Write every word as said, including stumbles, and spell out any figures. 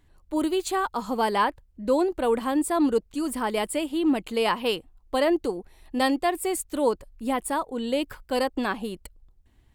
पूर्वीच्या अहवालात दोन प्रौढांचा मृत्यू झाल्याचेही म्हटले आहे, परंतु नंतरचे स्त्रोत ह्याचा उल्लेख करत नाहीत.